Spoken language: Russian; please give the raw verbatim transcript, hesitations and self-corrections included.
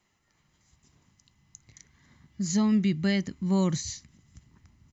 zombie bad worse